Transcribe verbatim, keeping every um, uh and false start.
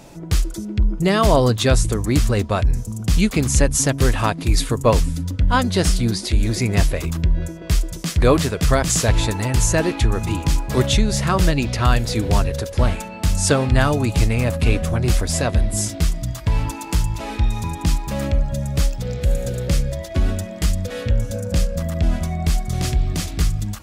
Now I'll adjust the replay button. You can set separate hotkeys for both. I'm just used to using F eight. Go to the pref section and set it to repeat, or choose how many times you want it to play. So now we can A F K twenty-four seven.